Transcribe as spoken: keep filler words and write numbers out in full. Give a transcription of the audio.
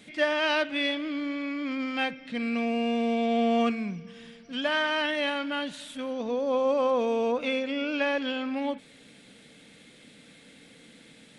كتاب مكنون لا يمسه إلا المطهرون